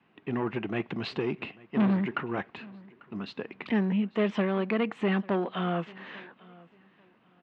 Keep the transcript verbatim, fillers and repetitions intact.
in order to make the mistake, in mm-hmm. order to correct the mistake. And he, there's a really good example of